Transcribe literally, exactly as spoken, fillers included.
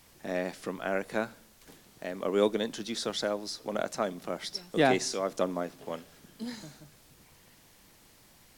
uh, from Erica. Um, are we all going to introduce ourselves one at a time first? Yeah. Okay, yes. So I've done my one.